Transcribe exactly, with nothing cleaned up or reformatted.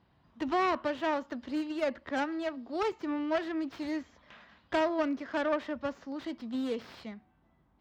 Два, пожалуйста, привет, ко мне в гости, мы можем и через колонки хорошие послушать вещи.